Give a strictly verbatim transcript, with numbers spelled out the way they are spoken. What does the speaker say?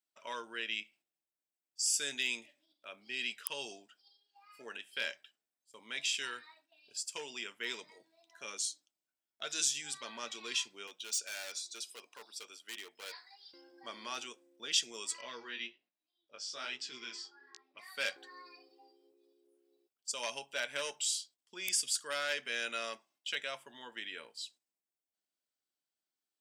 already sending a MIDI code for an effect. So make sure it's totally available, because I just use my modulation wheel just as just for the purpose of this video, but my modulation wheel is already assigned to this effect. So I hope that helps. Please subscribe and uh, check out for more videos.